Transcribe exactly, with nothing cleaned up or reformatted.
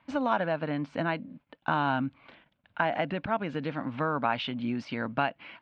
There's a lot of evidence, and I, um, I, I there probably is a different verb I should use here, but